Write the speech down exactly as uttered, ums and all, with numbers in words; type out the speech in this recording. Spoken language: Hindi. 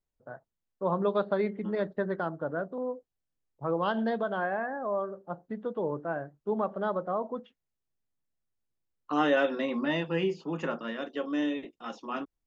है। तो हम लोग का शरीर कितने अच्छे से काम कर रहा है, तो भगवान ने बनाया है और अस्तित्व तो होता है। तुम अपना बताओ कुछ। हाँ यार, नहीं मैं वही सोच रहा था यार, जब मैं आसमान